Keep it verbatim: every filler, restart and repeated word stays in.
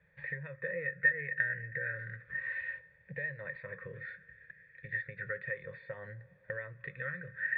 to have day day and um, day and night cycles, you just need to rotate your sun around a particular angle.